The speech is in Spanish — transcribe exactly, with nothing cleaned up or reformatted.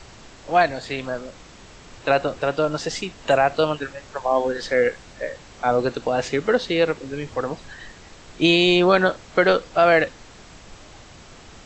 Bueno, sí, me, me- trato, trato, no sé si trato de mantenerme informado, puede ser eh, algo que te pueda decir, pero sí, de repente me informo. Y bueno, pero a ver,